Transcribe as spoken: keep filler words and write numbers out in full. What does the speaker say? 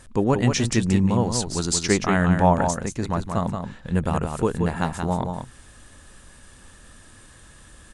But what, but what interested, interested me most was, was a straight, straight iron bar as thick as my thumb and about a foot and a half long.